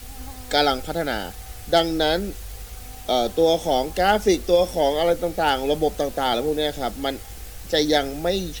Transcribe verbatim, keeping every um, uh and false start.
กำลังพัฒนาดังนั้นตัวของกราฟิกตัวของอะไรต่างๆระบบต่างๆแล้วพวกนี้ครับมันจะยังไม่